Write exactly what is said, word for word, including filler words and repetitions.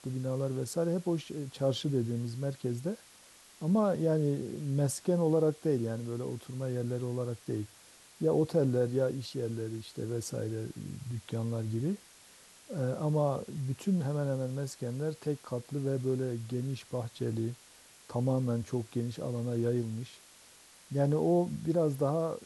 bu binalar vesaire hep o çarşı dediğimiz merkezde. Ama yani mesken olarak değil, yani böyle oturma yerleri olarak değil. Ya oteller ya iş yerleri işte vesaire, dükkanlar gibi. Ee, ama bütün hemen hemen meskenler tek katlı ve böyle geniş bahçeli, tamamen çok geniş alana yayılmış. Yani o biraz daha